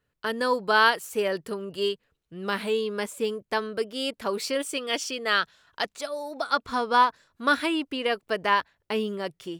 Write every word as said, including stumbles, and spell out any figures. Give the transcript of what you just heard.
ꯑꯅꯧꯕ ꯁꯦꯜ ꯊꯨꯝꯒꯤ ꯃꯍꯩ ꯃꯁꯤꯡ ꯇꯝꯕꯒꯤ ꯊꯧꯁꯤꯜꯁꯤꯡ ꯑꯁꯤꯅ ꯑꯆꯧꯕ ꯑꯐꯕ ꯃꯍꯩ ꯄꯤꯔꯛꯄꯗ ꯑꯩ ꯉꯛꯈꯤ꯫